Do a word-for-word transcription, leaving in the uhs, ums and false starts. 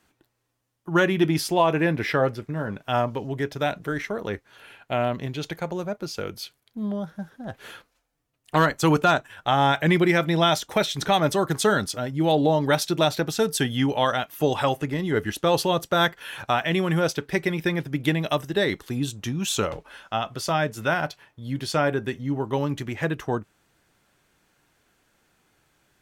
ready to be slotted into Shards of Nirn. Um, but we'll get to that very shortly um, in just a couple of episodes. All right, so with that, uh, anybody have any last questions, comments, or concerns? Uh, you all long rested last episode, so you are at full health again. You have your spell slots back. Uh, anyone who has to pick anything at the beginning of the day, please do so. Uh, besides that, you decided that you were going to be headed toward